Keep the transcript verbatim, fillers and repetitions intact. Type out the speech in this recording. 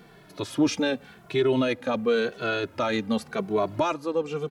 To słuszny kierunek, aby ta jednostka była bardzo dobrze wyposażona.